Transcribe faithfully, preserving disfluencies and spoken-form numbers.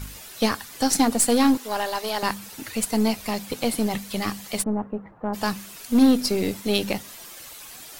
Ja tosiaan tässä Young-puolella vielä Kristen Neff käytti esimerkkinä esimerkiksi tuota Me Too-liikettä.